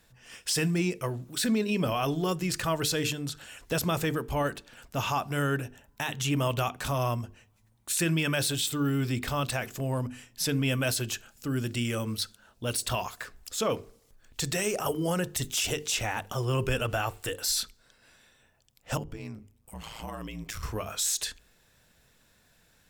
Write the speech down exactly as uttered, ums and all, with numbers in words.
Send me a send me an email. I love these conversations. That's my favorite part. the hop nerd at gmail dot com. Send me a message through the contact form. Send me a message through the D Ms. Let's talk. So today I wanted to chit chat a little bit about this. Helping or harming trust.